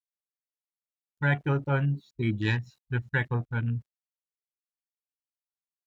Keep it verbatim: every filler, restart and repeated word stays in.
Freckleton stages, the Freckleton